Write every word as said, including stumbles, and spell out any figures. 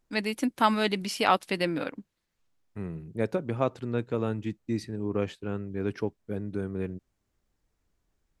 için tam öyle bir şey atfedemiyorum. Hmm. Ya tabii hatırında kalan, ciddi seni uğraştıran ya da çok beğeni dövmelerin